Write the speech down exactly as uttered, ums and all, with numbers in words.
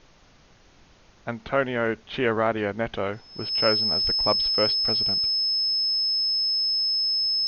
Antonio Chiaradia Neto was chosen as the club's first president.